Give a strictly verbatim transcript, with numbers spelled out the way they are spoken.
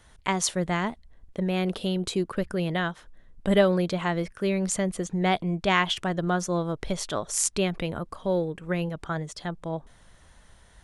As for that, the man came to quickly enough, but only to have his clearing senses met and dashed by the muzzle of a pistol, stamping a cold ring upon his temple.